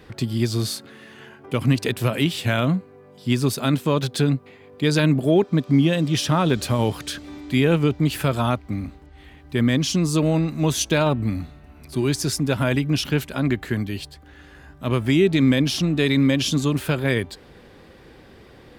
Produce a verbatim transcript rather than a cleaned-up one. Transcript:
sagte Jesus: »Doch nicht etwa ich, Herr?« Jesus antwortete: »Der sein Brot mit mir in die Schale taucht, der wird mich verraten. Der Menschensohn muss sterben. So ist es in der Heiligen Schrift angekündigt. Aber wehe dem Menschen, der den Menschensohn verrät.